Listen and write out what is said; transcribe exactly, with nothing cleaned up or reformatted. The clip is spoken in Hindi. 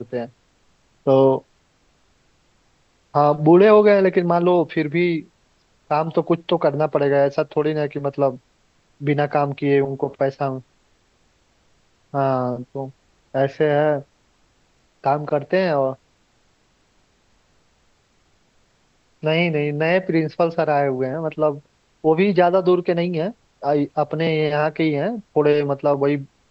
होते हैं। तो हाँ बूढ़े हो गए हैं, लेकिन मान लो फिर भी काम तो कुछ तो करना पड़ेगा, ऐसा थोड़ी ना कि मतलब बिना काम किए उनको पैसा। हाँ तो ऐसे है, काम करते हैं। और नहीं नहीं, नए प्रिंसिपल सर आए हुए हैं, मतलब वो भी ज्यादा दूर के नहीं हैं, आई- अपने यहाँ के ही हैं थोड़े, मतलब वही